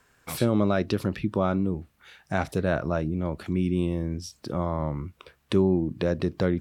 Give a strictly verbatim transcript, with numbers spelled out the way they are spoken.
filming like different people I knew after that, like, you know, comedians, um, dude that did thirty